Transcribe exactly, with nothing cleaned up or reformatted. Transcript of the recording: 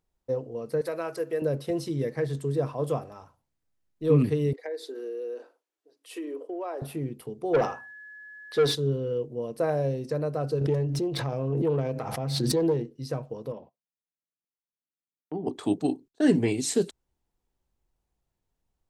呃我在加拿大这边的天气也开始逐渐好转了，又可嗯，以开始去户外去徒步了。这是我在加拿大这边经常用来打发时间的一项活动。哦，徒步，那你每一次